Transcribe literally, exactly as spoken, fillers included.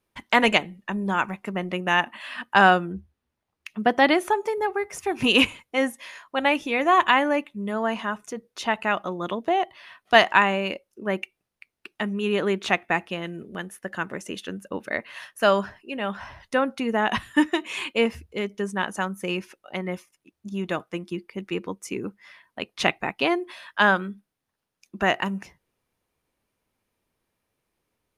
And again, I'm not recommending that. Um, but that is something that works for me is when I hear that, I like know I have to check out a little bit, but I like immediately check back in once the conversation's over. So, you know, don't do that if it does not sound safe and if you don't think you could be able to like check back in. Um, but I'm